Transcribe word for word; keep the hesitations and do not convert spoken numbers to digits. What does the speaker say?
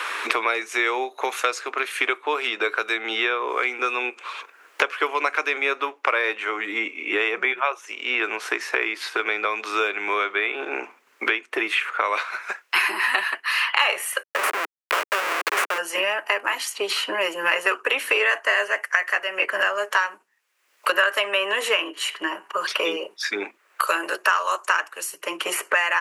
Então, mas eu confesso que eu prefiro a corrida. A academia eu ainda não... Até porque eu vou na academia do prédio e, e aí é bem vazia. Não sei se é isso também, dá um desânimo. É bem, bem triste ficar lá. É isso. Sozinha é mais triste mesmo. Mas eu prefiro até a academia quando ela tá... Quando ela tem menos gente, né? Porque sim, sim. Quando tá lotado, que você tem que esperar